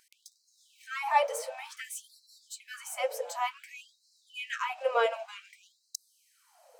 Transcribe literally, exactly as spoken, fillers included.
Freiheit ist für mich, dass jeder Mensch über sich selbst entscheiden kann und eine eigene Meinung bilden kann.